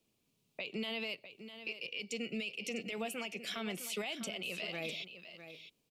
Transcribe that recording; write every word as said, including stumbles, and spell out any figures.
Right. None of it, none of it, it, it didn't make, it didn't, there wasn't like a common thread to any of it. Right.